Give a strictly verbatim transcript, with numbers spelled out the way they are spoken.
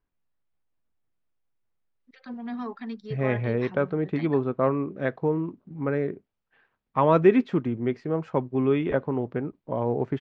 এটা তো মনে হয় ওখানে গিয়ে হ্যাঁ করাটাই হ্যাঁ, এটা ভালো তুমি হবে, তাই ঠিকই না? বলছো, কারণ এখন মানে আমাদেরই ছুটি ম্যাক্সিমাম সবগুলোই এখন ওপেন অফিস